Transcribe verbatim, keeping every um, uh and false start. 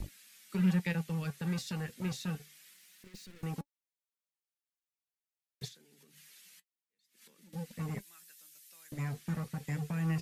kyllä se kertoo, että missä ne, missä, missä ne niin kuin, missä niin kuin, eli mahdotonta toimia byrokratian paineessa.